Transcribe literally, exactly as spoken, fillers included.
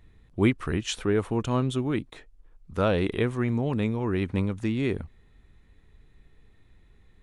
We preach three or four times a week, they every morning or evening of the year.